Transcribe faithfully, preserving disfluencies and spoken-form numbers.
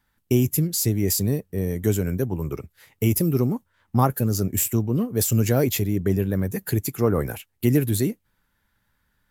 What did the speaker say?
Eğitim seviyesini e, göz önünde bulundurun. Eğitim durumu markanızın üslubunu ve sunacağı içeriği belirlemede kritik rol oynar. Gelir düzeyi